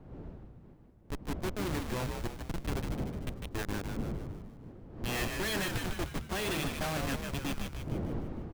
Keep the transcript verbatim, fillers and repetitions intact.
And granted, complaining and telling him